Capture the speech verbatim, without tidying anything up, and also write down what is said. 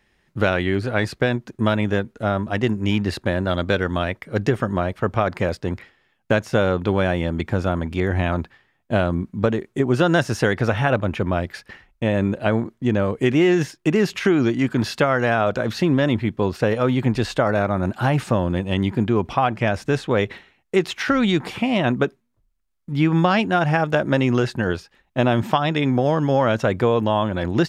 values. I spent money that um, I didn't need to spend on a better mic, a different mic for podcasting. That's uh, the way I am because I'm a gear hound. Um, but it, it was unnecessary because I had a bunch of mics. And I, you know, it is it is true that you can start out. I've seen many people say, "Oh, you can just start out on an iPhone and, and you can do a podcast this way." It's true you can, but you might not have that many listeners. And I'm finding more and more as I go along and I listen